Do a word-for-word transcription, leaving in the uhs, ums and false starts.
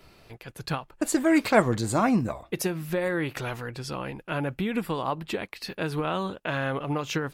at the top. That's a very clever design, though. It's a very clever design and a beautiful object as well. Um, I'm not sure if